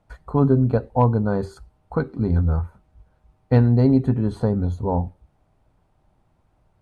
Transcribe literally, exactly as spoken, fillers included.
couldn't get organized quickly enough, and they need to do the same as well.